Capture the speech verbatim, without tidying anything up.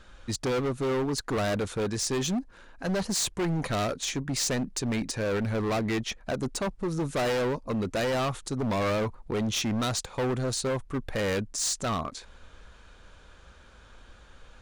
Miss d'Urberville was glad of her decision, and that a spring cart should be sent to meet her and her luggage at the top of the Vale on the day after the morrow, when she must hold herself prepared to start.